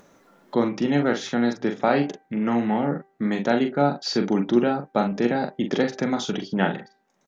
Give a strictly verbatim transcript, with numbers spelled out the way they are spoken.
Contiene versiones de Fight No More, Metallica, Sepultura, Pantera y tres temas originales.